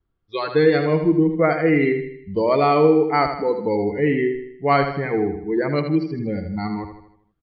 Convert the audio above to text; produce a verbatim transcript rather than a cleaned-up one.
Zɔ ɖe yameŋuɖoƒea eye dɔwɔlawo akpɔ gbɔwò eye woafia wò wò yameŋu si me nànɔ